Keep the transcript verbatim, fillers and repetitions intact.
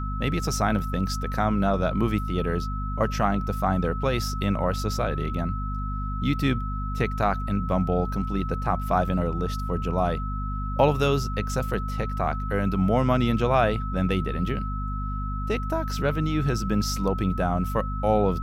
Maybe it's a sign of things to come now that movie theaters are trying to find their place in our society again. YouTube, TikTok, and Bumble complete the top five in our list for July. All of those, except for TikTok, earned more money in July than they did in June. TikTok's revenue has been sloping down for all of